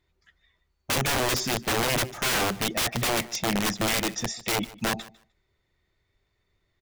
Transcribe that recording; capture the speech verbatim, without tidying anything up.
Under Miss's belated prayer, the academic team has made it to state multiple times.